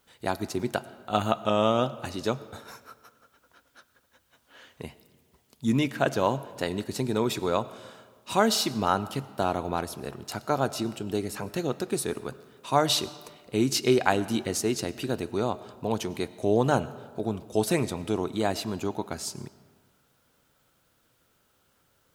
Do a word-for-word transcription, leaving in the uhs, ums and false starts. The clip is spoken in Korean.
야, 그 재밌다. 아하, 어, 아시죠? 네. 유니크하죠? 자, 유니크 챙겨 놓으시고요. hardship 많겠다라고 말했습니다, 여러분. 작가가 지금 좀 되게 상태가 어떻겠어요, 여러분? hardship, 에이치 에이 알 디 에스 에이치 아이 피가 되고요. 뭔가 좀 이렇게 고난 혹은 고생 정도로 이해하시면 좋을 것 같습니다.